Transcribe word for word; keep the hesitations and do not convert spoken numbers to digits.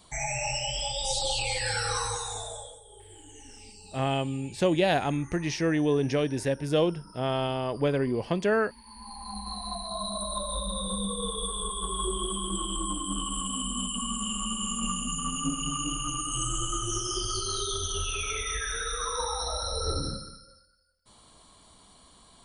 Um, so yeah, I'm pretty sure you will enjoy this episode, uh, whether you're a hunter.